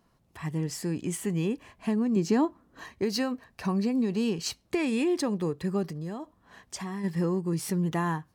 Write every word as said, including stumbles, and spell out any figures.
받을 수 있으니 행운이죠. 요즘 경쟁률이 십 대 일 정도 되거든요. 잘 배우고 있습니다.